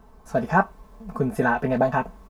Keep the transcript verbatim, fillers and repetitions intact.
สวัสดีครับคุณศิระเป็นไงบ้างครับ